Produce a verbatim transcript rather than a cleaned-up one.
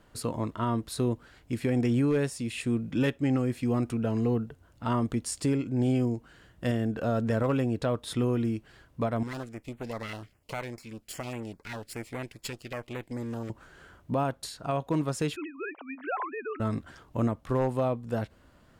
So on A M P. So if you're in the U S, you should let me know if you want to download A M P. It's still new and uh, they're rolling it out slowly, but I'm one of the people that are currently trying it out. So if you want to check it out, let me know. But our conversation on, on a proverb that